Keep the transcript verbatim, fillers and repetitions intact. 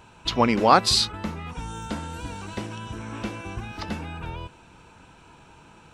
twenty watts.